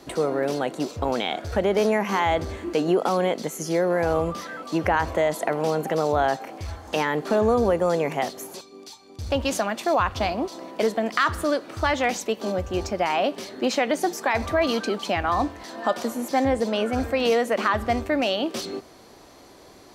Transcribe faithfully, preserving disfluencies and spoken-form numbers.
to a room like you own it. Put it in your head that you own it, this is your room, you got this, everyone's gonna look, and put a little wiggle in your hips. Thank you so much for watching. It has been an absolute pleasure speaking with you today. Be sure to subscribe to our YouTube channel. Hope this has been as amazing for you as it has been for me.